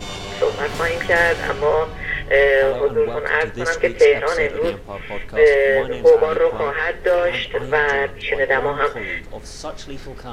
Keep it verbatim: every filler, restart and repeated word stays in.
صحبت خواهیم کرد، اما حضورتون عرض کنم که تهران امروز بحبار رو خواهد داشت و پیشین دما هم